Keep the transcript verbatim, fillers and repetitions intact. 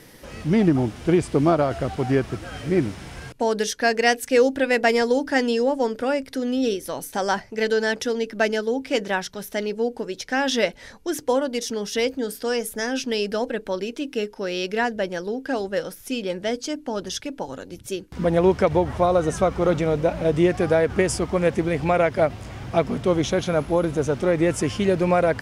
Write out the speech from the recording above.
Minimum tristo maraka po djetetu. Minimum. Podrška gradske uprave Banja Luka ni u ovom projektu nije izostala. Gradonačelnik Banja Luke Draško Stanivuković kaže, uz porodičnu šetnju stoje snažne i dobre politike koje je grad Banja Luka uveo s ciljem veće podrške porodici. Banja Luka, Bogu hvala, za svako rođeno dijete daje petsto konvertibilnih maraka, ako je to višečlana porodica sa troje djece, hiljadu maraka.